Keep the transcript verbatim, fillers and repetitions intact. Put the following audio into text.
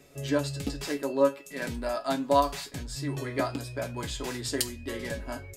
just to take a look and uh, unbox and see what we got in this bad boy. So what do you say we dig in, huh?